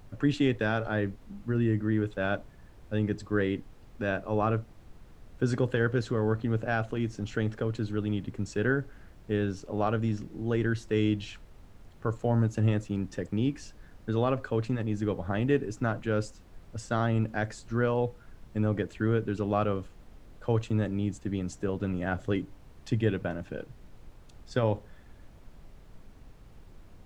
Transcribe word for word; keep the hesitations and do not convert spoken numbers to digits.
Appreciate that. I really agree with that. I think it's great that a lot of physical therapists who are working with athletes and strength coaches really need to consider is a lot of these later stage performance enhancing techniques. There's a lot of coaching that needs to go behind it. It's not just assign X drill and they'll get through it. There's a lot of coaching that needs to be instilled in the athlete to get a benefit. So